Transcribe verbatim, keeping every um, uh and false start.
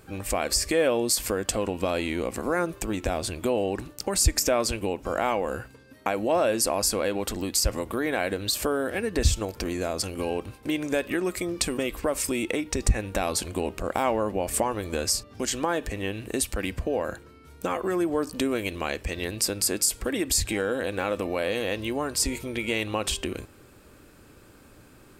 five scales for a total value of around three thousand gold, or six thousand gold per hour. I was also able to loot several green items for an additional three thousand gold, meaning that you're looking to make roughly eight to ten thousand gold per hour while farming this, which in my opinion is pretty poor. Not really worth doing in my opinion, since it's pretty obscure and out of the way and you aren't seeking to gain much doing.